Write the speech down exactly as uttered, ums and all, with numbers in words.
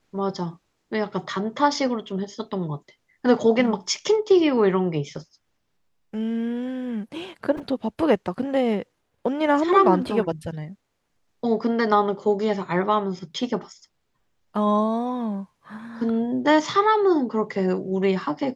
맞아. 약간 단타식으로 좀 했었던 것 같아. 근데 거기는 음, 막 치킨 튀기고 이런 게 있었어. 음, 그럼 더 바쁘겠다. 근데 언니랑 한 번도 안 사람은 좀, 튀겨봤잖아요. 어, 근데 나는 거기에서 알바하면서 튀겨봤어. 아, 근데 사람은 그렇게 우리 하게